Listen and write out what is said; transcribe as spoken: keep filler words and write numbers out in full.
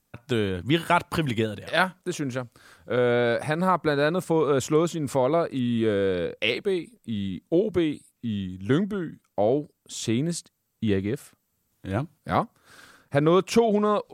Øh, vi er ret privilegerede der. Ja, det synes jeg. Øh, han har blandt andet fået, øh, slået sine folder i øh, A B, i O B, i Lyngby og senest i A G F. Ja. Ja. Han nåede to hundrede